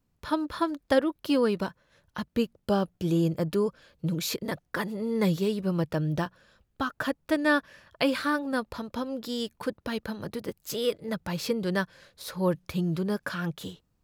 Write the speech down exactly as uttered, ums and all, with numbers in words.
ꯐꯝꯐꯝ ꯇꯔꯨꯛꯀꯤ ꯑꯣꯏꯕ ꯑꯄꯤꯛꯄ ꯄ꯭ꯂꯦꯟ ꯑꯗꯨ ꯅꯨꯡꯁꯤꯠꯅ ꯀꯟꯅ ꯌꯩꯕ ꯃꯇꯝꯗ ꯄꯥꯈꯠꯇꯅ ꯑꯩꯍꯥꯛꯅ ꯐꯝꯐꯝꯒꯤ ꯈꯨꯠ ꯄꯥꯏꯐꯝ ꯑꯗꯨꯗ ꯆꯦꯠꯅ ꯄꯥꯏꯁꯤꯟꯗꯨꯅ ꯁꯣꯔ ꯊꯤꯡꯗꯨꯅ ꯈꯥꯡꯈꯤ ꯫